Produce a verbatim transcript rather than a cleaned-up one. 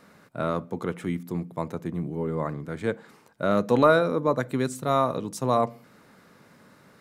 pokračují v tom kvantitativním uvolňování. Takže tohle byla taky věc, která docela